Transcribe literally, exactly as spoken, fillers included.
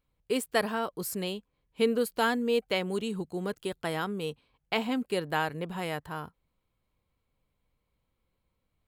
اس طرح اس نے ہندوستان میں تیموری حکومت کے قیام میں اہم کردار نبھایا تھا ۔